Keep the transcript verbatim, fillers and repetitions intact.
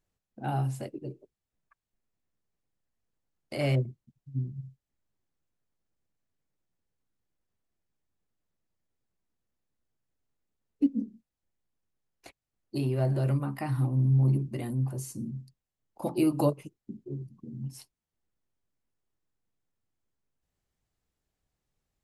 Nossa, é. E eu adoro macarrão, no molho branco, assim. Com- Eu gosto.